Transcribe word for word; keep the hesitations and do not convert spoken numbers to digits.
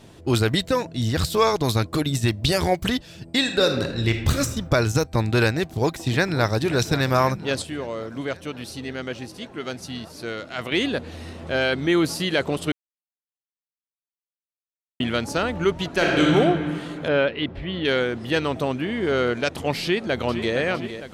aux habitants hier soir dans un Colisée bien rempli. Il donne les principales attentes de l'année pour Oxygène, la radio de la Seine-et-Marne. Bien sûr, euh, l'ouverture du cinéma Majestic le vingt-six avril, euh, mais aussi la construction deux mille vingt-cinq, l'hôpital de Meaux, euh, et puis euh, bien entendu euh, la tranchée de la Grande Guerre.